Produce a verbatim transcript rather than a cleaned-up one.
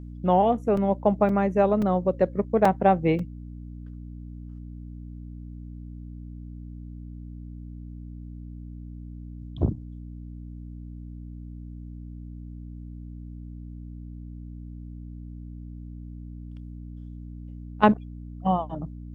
Nossa, eu não acompanho mais ela, não. Vou até procurar para ver. A- Ah.